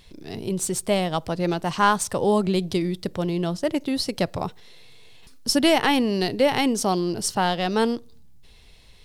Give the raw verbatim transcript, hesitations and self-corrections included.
insisterer på at, at det her skal også ligge ute på nynorsk, det er jeg litt usikker på. Så det er en, det er en sånn sfære, men